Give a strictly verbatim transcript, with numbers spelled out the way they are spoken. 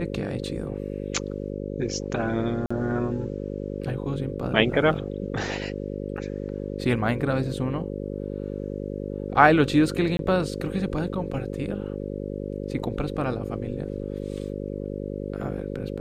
¿Qué hay chido? Está... Hay juegos bien padres. Minecraft. Sí, el Minecraft ese es uno. Ah, y lo chido es que el Game Pass creo que se puede compartir si compras para la familia. A ver, pero espera.